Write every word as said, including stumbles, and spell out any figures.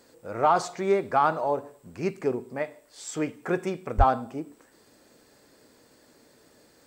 राष्ट्रीय गान और गीत के रूप में स्वीकृति प्रदान की।